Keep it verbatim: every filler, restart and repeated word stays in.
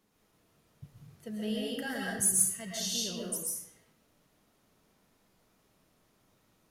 The main guns had shields.